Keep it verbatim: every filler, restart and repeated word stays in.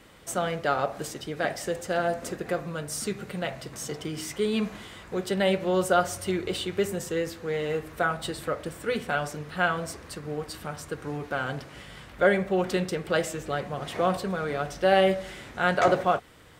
Signed up the City of Exeter to the government's Super Connected City scheme, which enables us to issue businesses with vouchers for up to three thousand pounds towards faster broadband. Very important in places like Marsh Barton, where we are today, and other parts